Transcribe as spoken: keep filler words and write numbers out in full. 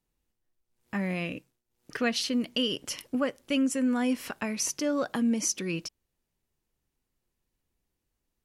All right. Question eight. What things in life are still a mystery to